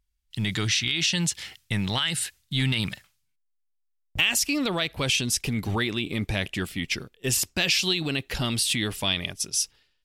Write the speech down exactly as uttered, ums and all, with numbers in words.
in negotiations, in life, you name it. Asking the right questions can greatly impact your future, especially when it comes to your finances.